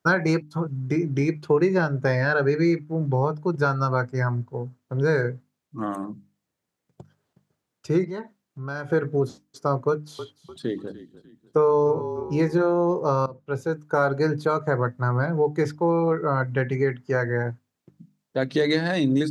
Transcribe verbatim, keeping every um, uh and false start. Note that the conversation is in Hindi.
ना डीप थो, डी, डीप थोड़ी जानते हैं यार, अभी भी बहुत कुछ जानना बाकी है हमको, समझे। हाँ ठीक है, मैं फिर पूछता हूँ कुछ। ठीक है। तो ये जो अ, प्रसिद्ध कारगिल चौक है पटना में, वो किसको डेडिकेट किया गया है? क्या किया गया है? इंग्लिश